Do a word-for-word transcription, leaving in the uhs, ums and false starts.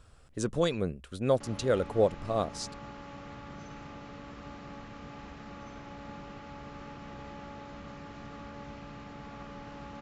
His appointment was not until a quarter past.